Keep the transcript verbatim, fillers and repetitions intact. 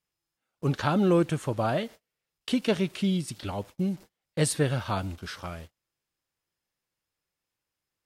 und kamen Leute vorbei, Kikeriki, sie glaubten, es wäre Hahnengeschrei.